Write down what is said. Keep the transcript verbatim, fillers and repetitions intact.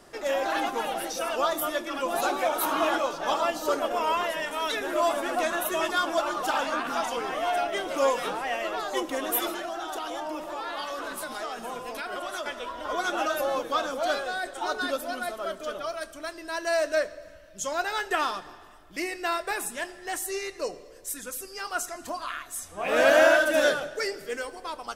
Mzongana ngandaba lina beziyani lesido sizwe simnyama sikamthokazi wethe kuyimvelo yobaba